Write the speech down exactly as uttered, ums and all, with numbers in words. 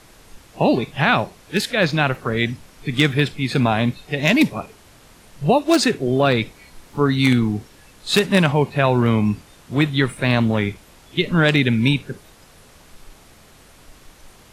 Holy hell, this guy's not afraid to give his peace of mind to anybody. What was it like for you sitting in a hotel room with your family, getting ready to meet the